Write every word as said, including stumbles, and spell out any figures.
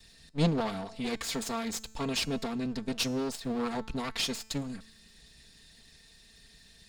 Meanwhile, he exercised punishment on individuals who were obnoxious to him.